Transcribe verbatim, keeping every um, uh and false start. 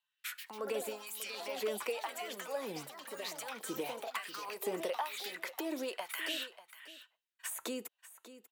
В магазине стильной женской одежды Лайн ждем тебя. Торговый центр Ашвинг, первый этаж. Скид, скид.